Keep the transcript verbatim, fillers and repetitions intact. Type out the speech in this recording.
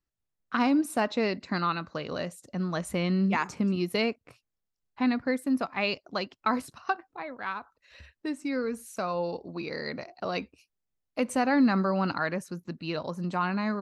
I'm such a turn on a playlist and listen yeah. to music kind of person. So I like our Spotify Wrapped this year was so weird. Like it said our number one artist was the Beatles, and John and I